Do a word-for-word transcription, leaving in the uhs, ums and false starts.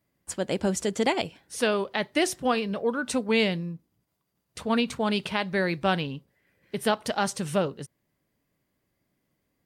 That's what they posted today. So at this point, in order to win twenty twenty Cadbury Bunny, it's up to us to vote.